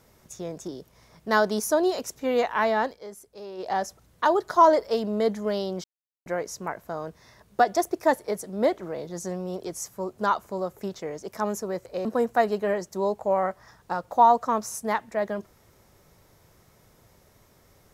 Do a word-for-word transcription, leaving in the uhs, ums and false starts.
T N T. Now, the Sony Xperia Ion is a, uh, I would call it a mid-range Android smartphone, but just because it's mid-range doesn't mean it's full, not full of features. It comes with a one point five gigahertz dual-core uh, Qualcomm Snapdragon